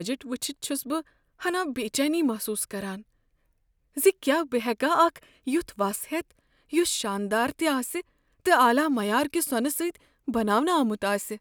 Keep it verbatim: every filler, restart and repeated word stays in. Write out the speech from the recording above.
Budget وٕچھتھ چھس بہٕ ہنا بے چینی محسوس کران ز کیٛاہ بہٕ ہٮ۪کا اکھ یُتھ وَس ہٮ۪تھ یُس شاندار تہ آسہ تہٕ اعلی معیار کہ سونہٕ سۭتۍ بناونہٕ آمت آسہ۔